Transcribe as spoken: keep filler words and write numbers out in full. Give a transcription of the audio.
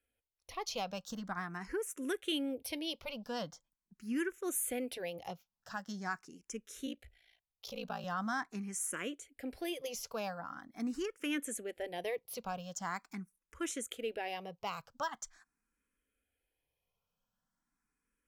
Tachia by Kitty Bayama, who's looking, to me, pretty good. Beautiful centering of Kagayaki to keep Kiribayama in his sight completely square on. And he advances with another Tsupari attack and pushes Kiribayama back. But